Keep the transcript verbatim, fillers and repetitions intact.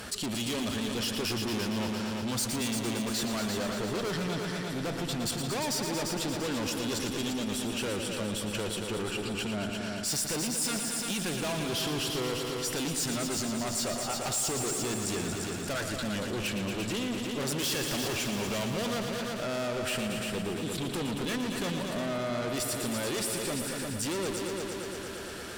В регионах они, конечно, тоже были, но в Москве они были максимально ярко выражены. Когда Путин испугался, когда Путин понял, что если перемены случаются, то они случаются в первую очередь, начиная со столицы, и тогда он решил, что столице надо заниматься особо и отдельно. Тратить на нее очень много денег, размещать там очень много ОМОНа, э, в общем, чтобы и кнутом, и пряником, э, рестиком и арестиком делать